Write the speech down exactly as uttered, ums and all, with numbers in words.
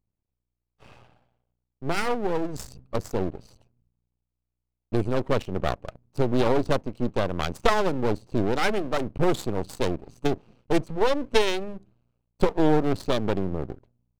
Mao was a sadist. There's no question about that. So we always have to keep that in mind. Stalin was too, and I mean like personal sadist. It's one thing to order somebody murdered.